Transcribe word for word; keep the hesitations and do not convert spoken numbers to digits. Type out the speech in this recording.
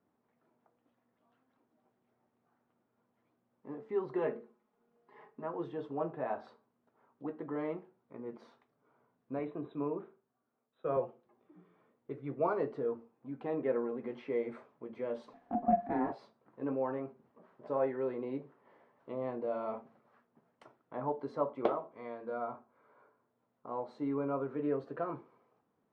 And it feels good. And that was just one pass with the grain, and it's nice and smooth. So if you wanted to, you can get a really good shave with just a quick pass in the morning. That's all you really need. And uh, I hope this helped you out, and uh, I'll see you in other videos to come.